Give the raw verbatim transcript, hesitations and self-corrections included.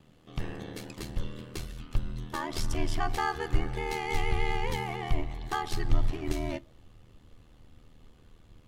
আসছে শতাব্দীতে আসবো ফিরে।